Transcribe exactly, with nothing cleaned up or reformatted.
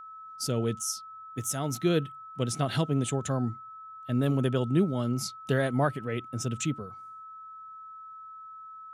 So it's it sounds good, but it's not helping the short term. And then when they build new ones, they're at market rate instead of cheaper.